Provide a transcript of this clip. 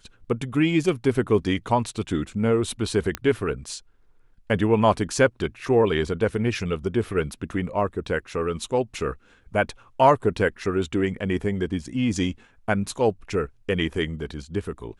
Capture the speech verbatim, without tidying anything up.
but degrees of difficulty constitute no specific difference, and you will not accept it surely as a definition of the difference between architecture and sculpture, that architecture is doing anything that is easy and sculpture anything that is difficult.